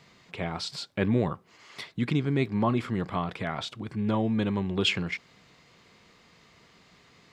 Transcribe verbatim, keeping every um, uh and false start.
podcasts, and more. You can even make money from your podcast with no minimum listenership.